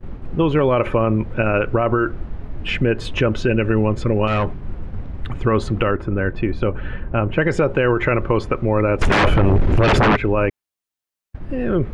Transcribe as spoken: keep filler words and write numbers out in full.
those are a lot of fun. Uh, Robert Schmitz jumps in every once in a while, throws some darts in there too. So um, check us out there. We're trying to post up more of that stuff and let us know what you like. Yeah,